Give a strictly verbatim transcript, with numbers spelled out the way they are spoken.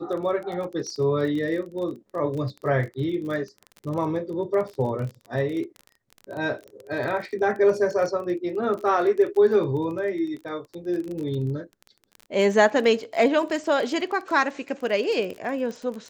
Eu moro aqui em João Pessoa e aí eu vou para algumas praias aqui, mas normalmente eu vou para fora. Aí é, é, acho que dá aquela sensação de que não, tá ali, depois eu vou, né? E tá o fim de não indo, né? Exatamente. É João Pessoa. Jericoacoara fica por aí? Ai, eu sou